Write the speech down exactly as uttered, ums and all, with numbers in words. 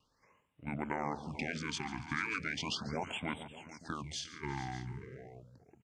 Luminar, who does this on a daily basis, who works with kids um,